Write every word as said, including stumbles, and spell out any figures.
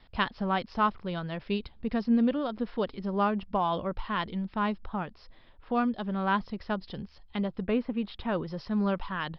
Cats alight softly on their feet, because in the middle of the foot is a large ball or pad in five parts, formed of an elastic substance, and at the base of each toe is a similar pad.